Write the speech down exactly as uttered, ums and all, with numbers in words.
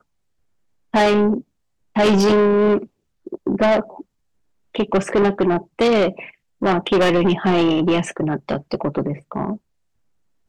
対、対人が結構少なくなって、まあ気軽に入りやすくなったってことですか？